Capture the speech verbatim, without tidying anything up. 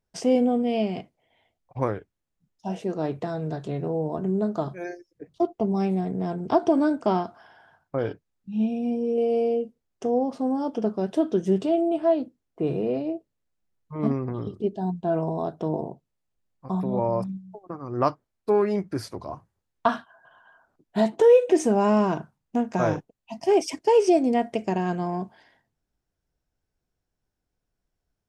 女性のね、はい。歌手がいたんだけど、でもなんか、えちょっとマイナーになる。あとなんか、ー、はい。えーっと、その後だからちょっと受験に入って、う何聞いん。てたんだろう、あと。ああとは、ーそうだな、ラットインプスとか。あ、ラッドウィンプスは、なんか、はい。社会、社会人になってから、あの、